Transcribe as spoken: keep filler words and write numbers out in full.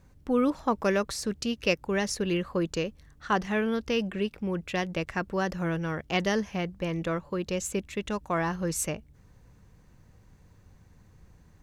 পুৰুষসকলক চুটি কেঁকোৰা চুলিৰ সৈতে, সাধাৰণতে গ্ৰীক মুদ্ৰাত দেখা পোৱা ধৰণৰ এডাল হেড বেণ্ডৰ সৈতে চিত্ৰিত কৰা হৈছে।